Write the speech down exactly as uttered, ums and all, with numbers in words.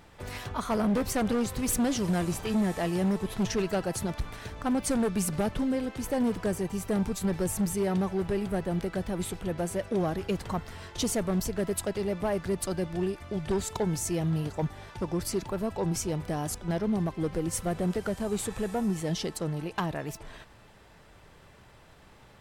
ახალ ამბებს ამ დროისთვის მე ჟურნალისტი ნატალია მეგუცნიშვილი გაგაცნობთ. გამოცემების ბათუმ ელფისთან ედგაზეთის დამფუძნებას მზე ამაღლობელი ვადამდე გათავისუფლებაზე უარი ეთქვა. შესაბამისი გადაწყვეტილება ეგრეთ წოდებული უდოს კომისიამ მიიღო. როგორც ირკვევა, კომისიამ დაასკვნა, რომ ამაღლობელის ვადამდე გათავისუფლება მიზანშეწონილი არ არის.